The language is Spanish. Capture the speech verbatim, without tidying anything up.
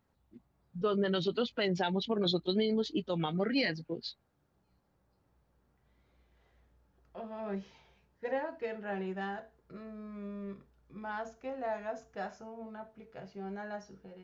donde nosotros pensamos por nosotros mismos y tomamos riesgos? Ay, creo que en realidad, mm, más que le hagas caso a una aplicación a la sugerencia,